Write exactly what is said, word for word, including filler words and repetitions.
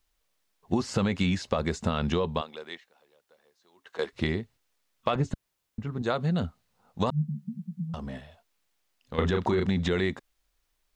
उस समय की ईस्ट पाकिस्तान, जो अब बांग्लादेश कहा जाता है, से उठ करके पाकिस्तान, पंजाब है ना, वहां में आया। और जब कोई अपनी जड़ें